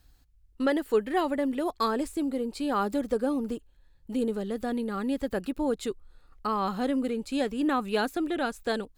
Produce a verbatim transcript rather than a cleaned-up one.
మన ఫుడ్ రావడంలో ఆలస్యం గురించి ఆదుర్దాగా ఉంది. దీని వల్ల దాని నాణ్యత తగ్గిపోవచ్చు. ఆ ఆహారం గురించి అది నా వ్యాసంలో రాస్తాను.